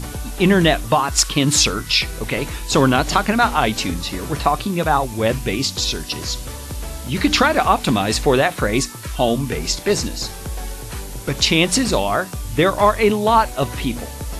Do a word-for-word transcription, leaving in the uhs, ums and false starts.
internet bots can search, okay? So we're not talking about iTunes here. We're talking about web-based searches. You could try to optimize for that phrase, home-based business. But chances are there are a lot of people